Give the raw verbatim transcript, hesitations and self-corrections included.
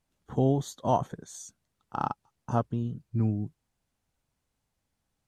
Post Office, Happy New